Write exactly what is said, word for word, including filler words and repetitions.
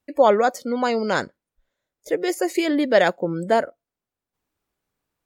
Tipul a luat numai un an. Trebuie să fie liber acum, dar...